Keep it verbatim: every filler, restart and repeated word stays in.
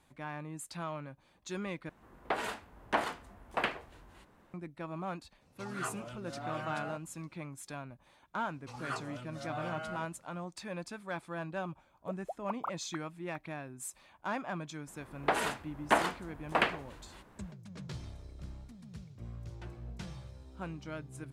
Guyanese town, Jamaica. The government for recent political violence in Kingston, and the Puerto Rican governor plans an alternative referendum on the thorny issue of Vieques. I'm Emma Joseph, and this is B B C Caribbean Report. Hundreds of